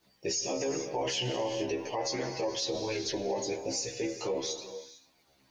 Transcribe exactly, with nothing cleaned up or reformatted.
The southern portion of the department drops away towards the Pacific coast.